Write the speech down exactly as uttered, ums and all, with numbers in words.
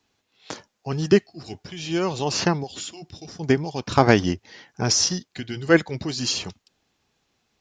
On y découvre plusieurs anciens morceaux profondément retravaillés, ainsi que de nouvelles compositions.